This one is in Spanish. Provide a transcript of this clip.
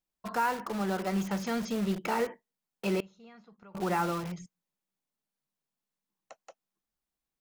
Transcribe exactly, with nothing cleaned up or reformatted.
local como la organización sindical elegían sus procuradores.